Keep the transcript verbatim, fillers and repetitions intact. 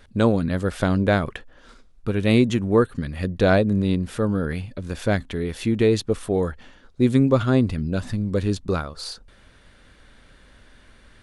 No one ever found out, but an aged workman had died in the infirmary of the factory a few days before, leaving behind him nothing but his blouse.